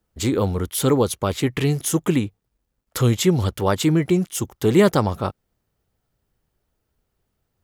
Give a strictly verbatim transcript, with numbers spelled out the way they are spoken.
जी अमृतसर वचपाची ट्रेन चुकली, थंयची म्हत्वाची मीटिंग चुकतली आतां म्हाका.